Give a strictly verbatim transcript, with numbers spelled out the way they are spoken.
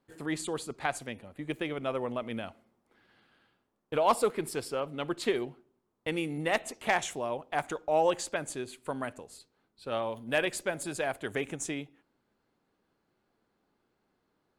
three sources of passive income. If you can think of another one, let me know. It also consists of, number two, any net cash flow after all expenses from rentals. So net expenses after vacancy,